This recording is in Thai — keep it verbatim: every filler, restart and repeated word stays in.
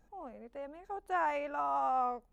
โอ้ยนี่เต้ไม่เข้าใจหรอก